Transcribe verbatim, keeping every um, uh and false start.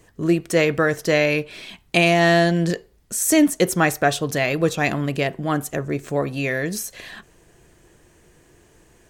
leap day, birthday. And since it's my special day, which I only get once every four years,